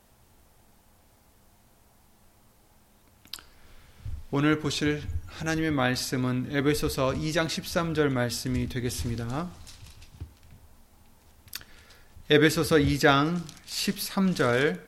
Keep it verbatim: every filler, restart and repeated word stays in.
오늘 보실 하나님의 말씀은 에베소서 이 장 십삼 절 말씀이 되겠습니다. 에베소서 이 장 십삼 절